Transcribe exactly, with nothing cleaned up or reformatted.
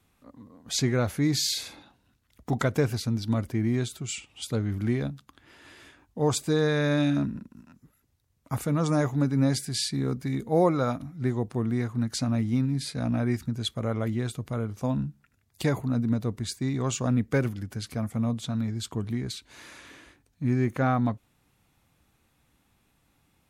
συγγραφείς που κατέθεσαν τις μαρτυρίες τους στα βιβλία, ώστε αφενός να έχουμε την αίσθηση ότι όλα λίγο πολύ έχουν ξαναγίνει σε αναρρύθμιτες παραλλαγές στο παρελθόν και έχουν αντιμετωπιστεί, όσο ανυπέρβλητες και αν φαινόντουσαν οι δυσκολίες, ειδικά